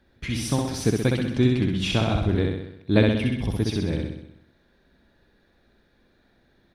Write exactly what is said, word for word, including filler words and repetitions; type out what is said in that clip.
puissante cette faculté que Bichat appelait l'habitude professionnelle.